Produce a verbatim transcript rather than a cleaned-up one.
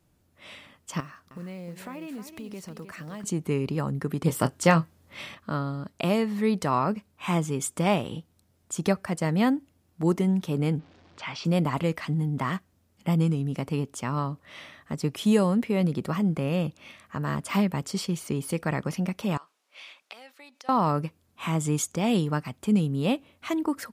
자, 오늘 Friday Newspeak에서도 강아지들이 언급이 됐었죠. 어, Every dog has its day. 직역하자면 모든 개는 자신의 날을 갖는다 라는 의미가 되겠죠. 아주 귀여운 표현이기도 한데 아마 잘 맞추실 수 있을 거라고 생각해요. Every dog has its day와 같은 의미의 한국 속